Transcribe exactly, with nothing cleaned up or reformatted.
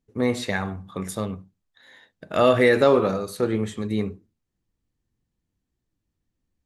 ماشي يا عم، خلصانة. اه، هي دولة، سوري، مش مدينة.